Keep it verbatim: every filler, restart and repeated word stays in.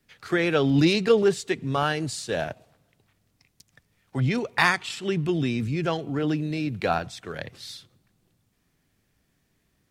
create a legalistic mindset where you actually believe you don't really need God's grace.